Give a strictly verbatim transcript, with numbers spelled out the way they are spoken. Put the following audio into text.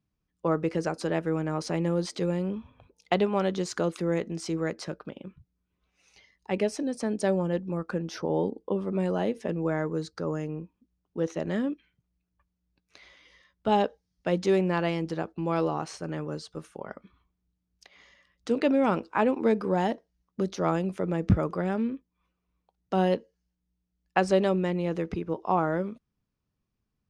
or because that's what everyone else I know is doing. I didn't want to just go through it and see where it took me. I guess in a sense I wanted more control over my life and where I was going within it. But by doing that, I ended up more lost than I was before. Don't get me wrong, I don't regret withdrawing from my program, but as I know many other people are,